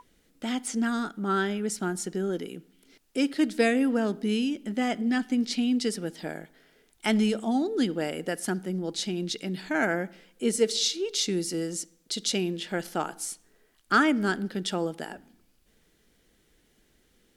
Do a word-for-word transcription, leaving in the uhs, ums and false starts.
That's not my responsibility. It could very well be that nothing changes with her, and the only way that something will change in her is if she chooses to change her thoughts. I'm not in control of that.